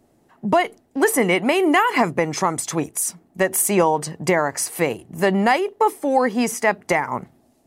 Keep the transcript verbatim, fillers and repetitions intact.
But listen, it may not have been Trump's tweets that sealed Derek's fate. The night before he stepped down,